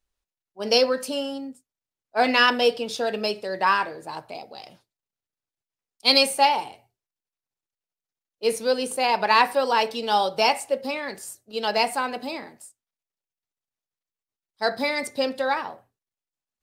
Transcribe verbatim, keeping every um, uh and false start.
when they were teens are not making sure to make their daughters out that way. And it's sad. It's really sad. But I feel like, you know, that's the parents. You know, that's on the parents. Her parents pimped her out.